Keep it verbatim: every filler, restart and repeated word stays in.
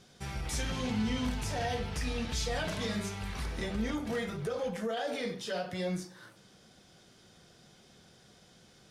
Two new tag team champions in New Breed, the Double Dragon champions.